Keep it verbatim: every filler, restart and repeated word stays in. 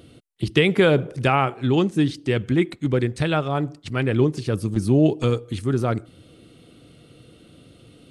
Ich denke, da lohnt sich der Blick über den Tellerrand. Ich meine, der lohnt sich ja sowieso, äh, ich würde sagen,